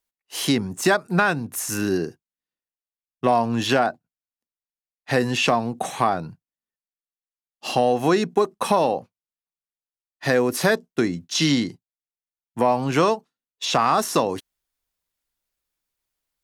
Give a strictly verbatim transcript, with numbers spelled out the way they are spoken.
銜接難字，朗日很上群，何謂不可？後切對峙，網絡殺手。